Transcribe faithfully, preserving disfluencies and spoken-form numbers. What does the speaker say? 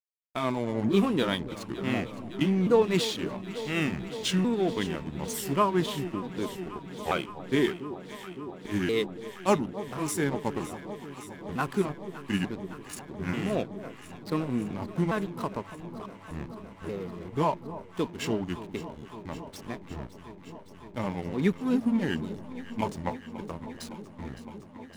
あの日本じゃないんですけども、うん、インドネシア、うん、中央部にありますスラウェシ島というところ、はい、で、えー、ある男性の方が亡くなっているんですけども、うん、その亡くなり方とか、うんえー、がちょっと衝撃的なんですね、うん、あの行方不明にまずなってたんですよ、